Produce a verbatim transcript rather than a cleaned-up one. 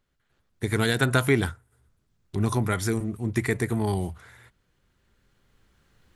de que no haya tanta fila. Uno comprarse un, un tiquete como